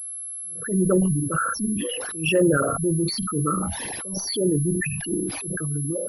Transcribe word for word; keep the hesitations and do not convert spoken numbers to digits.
la présidente du parti, Jana Bobosikova, ancienne députée au Parlement